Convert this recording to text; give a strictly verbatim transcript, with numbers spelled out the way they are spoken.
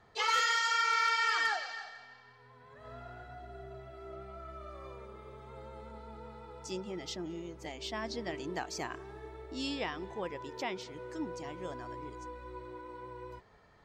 今天的圣日在沙织的领导下，依然过着比战时更加热闹的日子。